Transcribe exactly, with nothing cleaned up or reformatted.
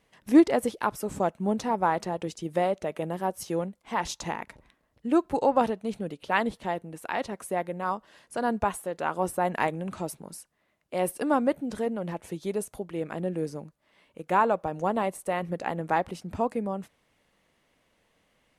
wühlt er sich ab sofort munter weiter durch die Welt der Generation Hashtag. Luke beobachtet nicht nur die Kleinigkeiten des Alltags sehr genau, sondern bastelt daraus seinen eigenen Kosmos. Er ist immer mittendrin und hat für jedes Problem eine Lösung. Egal ob beim One-Night-Stand mit einem weiblichen Pokémon,